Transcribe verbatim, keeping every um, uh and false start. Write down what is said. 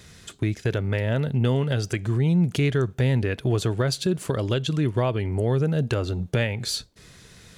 This week that a man known as the Green Gator Bandit was arrested for allegedly robbing more than a dozen banks.